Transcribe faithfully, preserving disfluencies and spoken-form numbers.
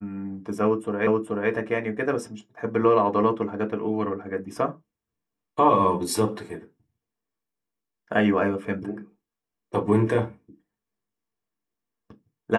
إمم، تزوّد سرع تزوّد سرعتك يعني وكده، بس مش بتحب اللي هو العضلات والحاجات الأوفر والحاجات دي، صح؟ اه اه بالظبط كده. أيوه، أيوه فهمتك. طب وانت؟